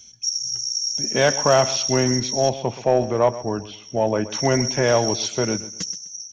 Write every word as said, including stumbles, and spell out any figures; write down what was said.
The aircraft's wings also folded upwards, while a twin tail was fitted.